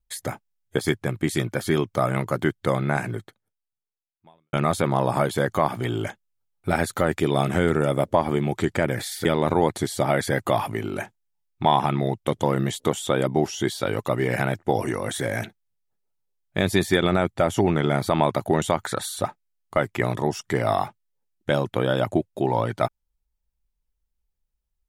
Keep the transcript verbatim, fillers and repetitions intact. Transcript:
ja sitten pisintä siltaa, jonka tyttö on nähnyt. Malmön asemalla haisee kahville. Lähes kaikilla on höyryävä pahvimuki kädessä, jolla Ruotsissa haisee kahville. Maahanmuuttotoimistossa ja bussissa, joka vie hänet pohjoiseen. Ensin siellä näyttää suunnilleen samalta kuin Saksassa. Kaikki on ruskeaa, peltoja ja kukkuloita.